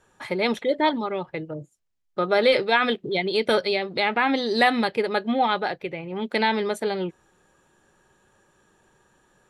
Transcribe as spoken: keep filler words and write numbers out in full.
هي مشكلتها المراحل بس. فبلاقي بعمل يعني ايه ط- يعني يعني بعمل لمة كده، مجموعة بقى كده، يعني ممكن اعمل مثلا